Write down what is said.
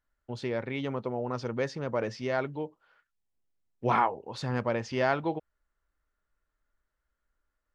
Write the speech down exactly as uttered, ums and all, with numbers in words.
un cigarrillo, me tomaba una cerveza y me parecía algo, wow, o sea, me parecía algo